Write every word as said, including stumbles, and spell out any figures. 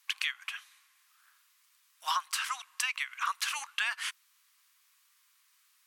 Gud. Och han trodde Gud. Han trodde